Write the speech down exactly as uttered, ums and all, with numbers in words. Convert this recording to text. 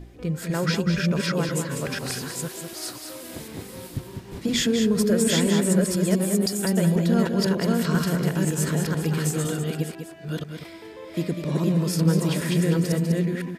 den flauschigen Stoff eines Haarschusses. Wie schön musste es sein, wenn es jetzt eine Mutter oder ein Vater der dieses Hand entwickeln würde. Wie geborgen musste man sich fühlen, wenn